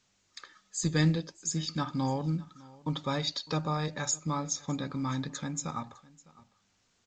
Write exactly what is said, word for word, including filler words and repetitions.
Sie wendet sich nach Norden und weicht dabei erstmals von der Gemeindegrenze ab.